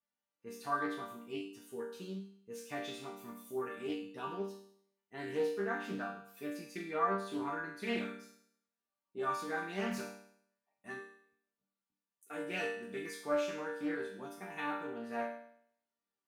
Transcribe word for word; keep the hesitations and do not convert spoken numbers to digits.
His targets went from eight to fourteen. His catches went from four to eight, doubled. And his production doubled, fifty-two yards to one hundred two yards. He also got in the end zone. And again, the biggest question mark here is what's going to happen when Zach